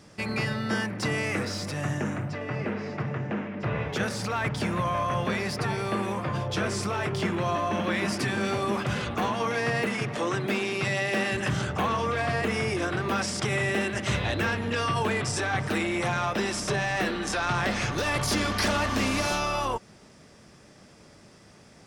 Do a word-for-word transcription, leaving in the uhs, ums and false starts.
In the distance, just like you always do, just like you always do. Already pulling me in, already under my skin, and I know exactly how this ends. I let you cut me off.